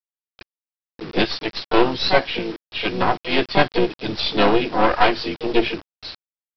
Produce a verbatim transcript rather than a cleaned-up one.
This exposed section should not be attempted in snowy or icy conditions.